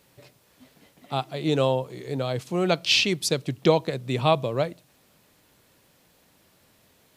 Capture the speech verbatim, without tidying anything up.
uh, you know, you know, I feel like ships have to dock at the harbor, right?